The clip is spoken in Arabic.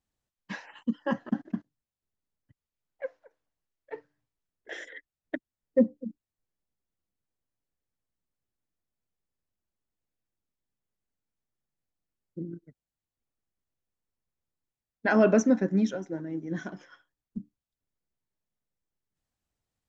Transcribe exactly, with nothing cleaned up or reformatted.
لا هو الباص ما فاتنيش اصلا عادي لا.